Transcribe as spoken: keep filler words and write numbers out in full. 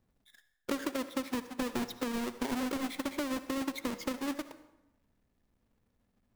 পশুপাখি, স্বাস্থ্যকর গাছপালা, আমাদের আশেপাশে যে কোনো কিছু আছে এগুলো